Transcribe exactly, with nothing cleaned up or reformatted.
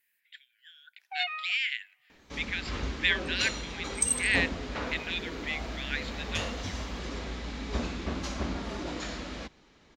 to work again because they're not going to get another big rise in the dollar.